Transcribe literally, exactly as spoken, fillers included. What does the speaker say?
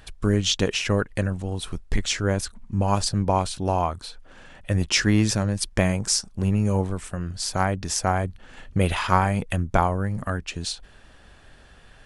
bridged at short intervals with picturesque moss-embossed logs, and the trees on its banks, leaning over from side to side, made high, embowering arches.